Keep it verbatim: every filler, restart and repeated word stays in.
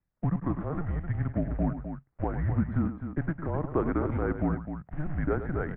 ഒരു പ്രധാന മീറ്റിംഗിന് പോകുമ്പോൾ വഴി വെച്ച് എന്റെ കാർ തകരാറിലായപ്പോൾ ഞാൻ നിരാശനായി.